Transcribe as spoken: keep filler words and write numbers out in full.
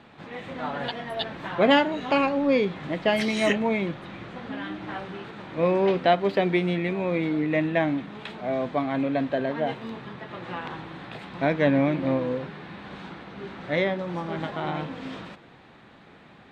Wala rin tao eh. Na-chimingan mo eh. Maraming tao dito. Oo, tapos ang binili mo eh, ilan lang. Uh, pang ano lang talaga. Ah, ganun? Oo. Ayan ang mga naka...